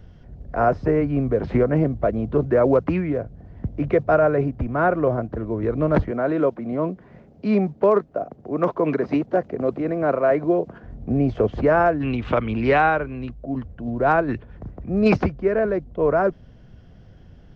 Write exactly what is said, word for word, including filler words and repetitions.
hace inversiones en pañitos de agua tibia y que para legitimarlos ante el gobierno nacional y la opinión importa unos congresistas que no tienen arraigo ni social, ni familiar, ni cultural, ni siquiera electoral.